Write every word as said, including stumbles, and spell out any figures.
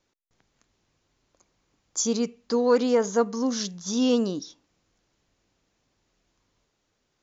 территория заблуждений